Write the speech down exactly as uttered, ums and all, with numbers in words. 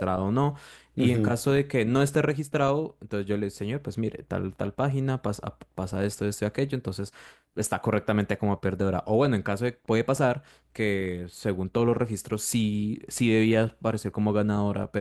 registrado o no. Y en Ujú. caso de que no esté registrado, entonces yo le digo, señor, pues mire, tal, tal página, pasa, pasa esto, esto y aquello, entonces está correctamente como perdedora. O bueno, en caso de, puede pasar que según todos los registros sí, sí debía aparecer como ganadora,